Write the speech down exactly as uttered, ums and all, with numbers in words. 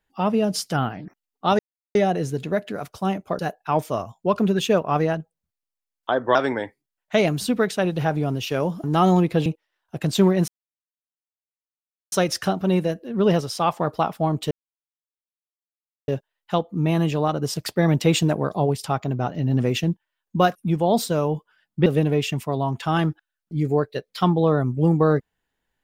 Aviad Stein. Aviad is the Director of Client Partners at Alpha. Welcome to the show, Aviad. Hi, for having me. Hey, I'm super excited to have you on the show, not only because you're a consumer insights company that really has a software platform to, to help manage a lot of this experimentation that we're always talking about in innovation, but you've also been of innovation for a long time. You've worked at Tumblr and Bloomberg